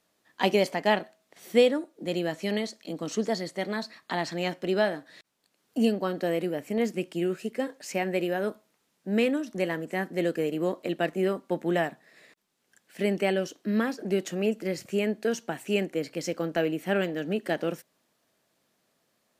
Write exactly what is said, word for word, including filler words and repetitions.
Hay que destacar cero derivaciones en consultas externas a la sanidad privada. Y en cuanto a derivaciones de quirúrgica, se han derivado menos de la mitad de lo que derivó el Partido Popular. Frente a los más de ocho mil trescientos pacientes que se contabilizaron en dos mil catorce,